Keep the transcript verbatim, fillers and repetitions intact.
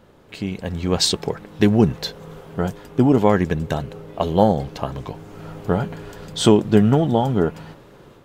and U S support. They wouldn't, right? They would have already been done a long time ago, right? So they're no longer